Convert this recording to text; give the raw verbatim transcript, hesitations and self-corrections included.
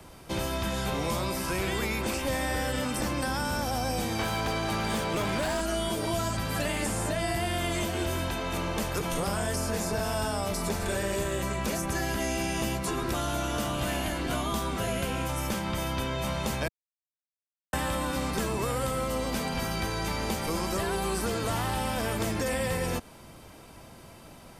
One thing we can't deny, no matter what they say, the price is ours to pay. Yesterday, tomorrow, and always. And the world, for those alive and dead.